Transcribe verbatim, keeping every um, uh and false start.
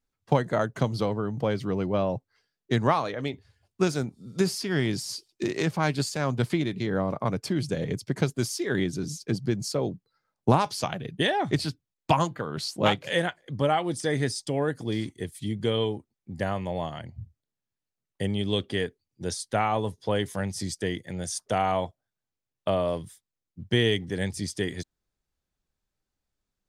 point guard comes over and plays really well in Raleigh. I mean, listen, this series, if I just sound defeated here on, on a Tuesday, it's because this series is, has been so lopsided. Yeah. It's just bonkers. Like, and I, but I would say historically, if you go down the line and you look at the style of play for N C State and the style of big that N C State has